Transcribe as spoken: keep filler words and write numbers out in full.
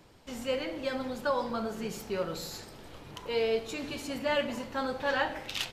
Sizlerin yanımızda olmanızı istiyoruz. E, çünkü sizler bizi tanıtarak